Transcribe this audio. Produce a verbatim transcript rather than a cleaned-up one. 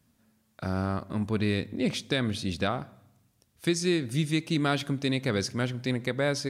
Uh, um poder, nem que estamos, diz dá, fazer viver com a imagem que me tem na cabeça. Que a imagem que me tem na cabeça